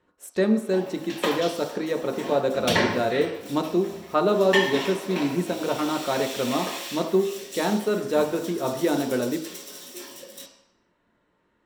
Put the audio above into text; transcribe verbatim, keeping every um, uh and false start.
stem cell ಚಿಕಿತ್ಸೆಯ ಸಕ್ರಿಯ ಪ್ರತಿಪಾದಕರಾಗಿದ್ದಾರೆ ಮತ್ತು ಹಲವಾರು ಯಶಸ್ವಿ ನಿಧಿ ಸಂಗ್ರಹಣಾ ಕಾರ್ಯಕ್ರಮ ಮತ್ತು ಕ್ಯಾನ್ಸರ್ ಜಾಗೃತಿ ಅಭಿಯಾನಗಳಲ್ಲಿ